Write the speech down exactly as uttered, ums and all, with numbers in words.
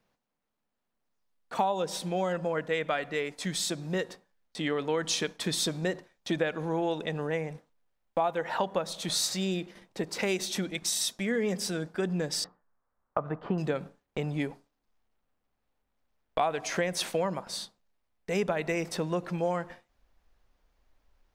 Call us more and more day by day to submit to your lordship, to submit to that rule and reign. Father, help us to see, to taste, to experience the goodness of the kingdom in you. Father, transform us day by day to look more